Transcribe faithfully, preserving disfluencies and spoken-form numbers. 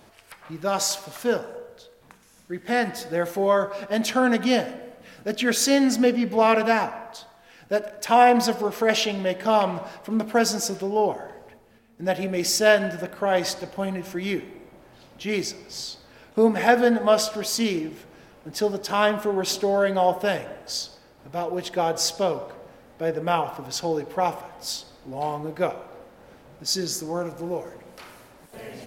he thus fulfilled. Repent, therefore, and turn again, that your sins may be blotted out, that times of refreshing may come from the presence of the Lord, and that he may send the Christ appointed for you, Jesus, whom heaven must receive until the time for restoring all things, about which God spoke by the mouth of his holy prophets long ago. This is the word of the Lord.